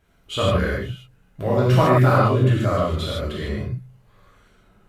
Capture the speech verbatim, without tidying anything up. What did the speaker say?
Some days, more than twenty thousand in two thousand seventeen.